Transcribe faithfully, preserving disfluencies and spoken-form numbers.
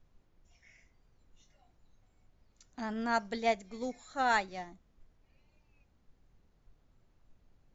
она блядь глухая